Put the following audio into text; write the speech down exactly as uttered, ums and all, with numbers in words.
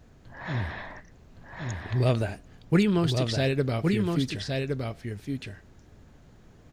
Love that. What are you most Love excited that. about? What are you most future? excited about for your future?